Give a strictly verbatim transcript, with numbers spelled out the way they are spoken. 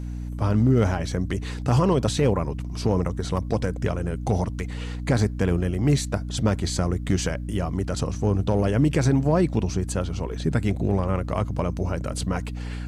vähän myöhäisempi, tai Hanoita seurannut Suomi Rockin sellainen potentiaalinen kohortti käsittelyyn, eli mistä Smackissa oli kyse ja mitä se olisi voinut olla, ja mikä sen vaikutus itse asiassa oli. Sitäkin kuullaan ainakaan aika paljon puheita, että Smack